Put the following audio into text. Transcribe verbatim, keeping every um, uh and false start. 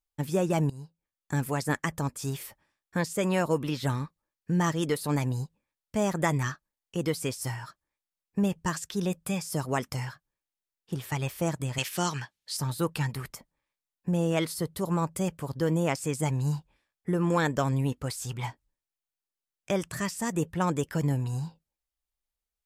un vieil ami, un voisin attentif, un seigneur obligeant, mari de son ami, père d'Anna et de ses sœurs. Mais parce qu'il était Sir Walter. Il fallait faire des réformes, sans aucun doute. Mais elle se tourmentait pour donner à ses amis le moins d'ennuis possible. Elle traça des plans d'économie.